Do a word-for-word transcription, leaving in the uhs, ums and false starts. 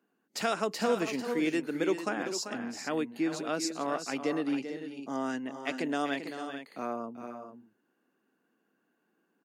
Tell how television how created the middle class, middle class and how it gives, how it gives us our identity, our identity on, on economic, economic um, um,